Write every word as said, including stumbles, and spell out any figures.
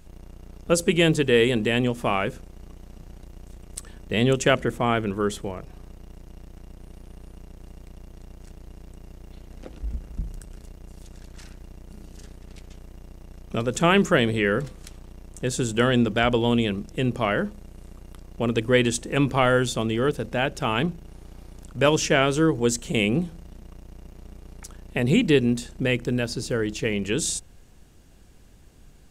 Let's begin today in Daniel five. Daniel chapter five and verse one. Now the time frame here, this is during the Babylonian Empire, one of the greatest empires on the earth at that time. Belshazzar was king, and he didn't make the necessary changes